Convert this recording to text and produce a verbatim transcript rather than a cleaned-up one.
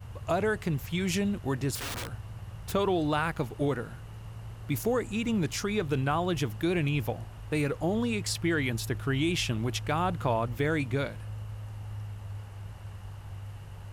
Utter confusion or disorder. Total lack of order. Before eating the tree of the knowledge of good and evil, they had only experienced a creation which God called very good.